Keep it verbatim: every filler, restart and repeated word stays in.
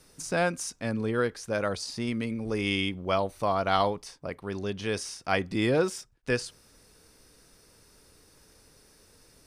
sense and lyrics that are seemingly well thought out, like religious ideas. This